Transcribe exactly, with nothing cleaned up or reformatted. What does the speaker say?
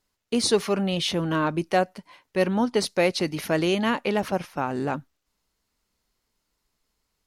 Esso fornisce un habitat per molte specie di falena e la farfalla.